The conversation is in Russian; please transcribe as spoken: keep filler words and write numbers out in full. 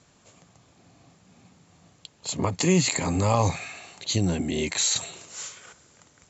смотреть канал киномикс